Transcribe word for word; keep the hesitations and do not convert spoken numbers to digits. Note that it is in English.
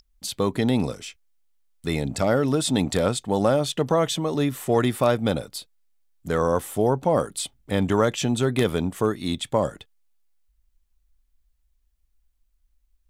spoke in English. The entire listening test will last approximately forty-five minutes. There are four parts, and directions are given for each part.